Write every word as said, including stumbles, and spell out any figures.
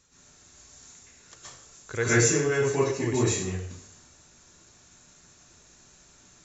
Красивые фотки осени.